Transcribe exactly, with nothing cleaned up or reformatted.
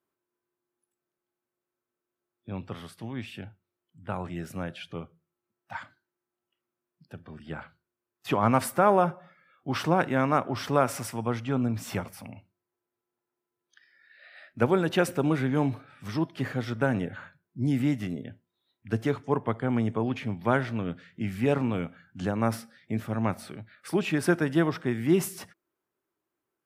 И он торжествующе дал ей знать, что да, это был я. Все, она встала, ушла, и она ушла с освобожденным сердцем. Довольно часто мы живем в жутких ожиданиях, неведении, до тех пор, пока мы не получим важную и верную для нас информацию. В случае с этой девушкой весть